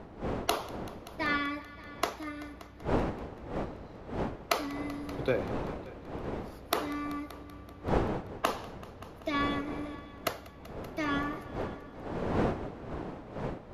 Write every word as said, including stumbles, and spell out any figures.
哒哒不对。